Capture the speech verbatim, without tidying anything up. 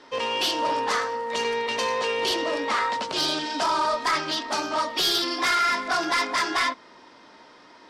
Bim bum ba, bim bum ba, bimbo, bambi, bombo, bimba, bomba, bamba.